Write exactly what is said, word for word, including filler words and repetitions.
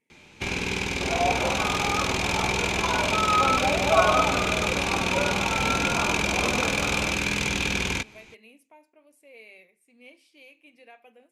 Não vai ter nem espaço pra você se mexer, quem dirá pra dançar.